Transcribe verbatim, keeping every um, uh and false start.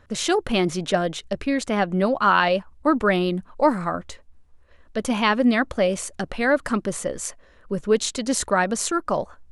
The chimpanzee judge appears to have no eye or brain or heart, but to have in their place a pair of compasses with which to describe a circle.